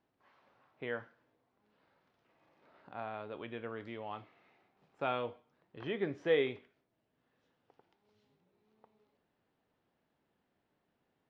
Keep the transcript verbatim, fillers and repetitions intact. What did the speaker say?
here uh, that we did a review on. So as you can see,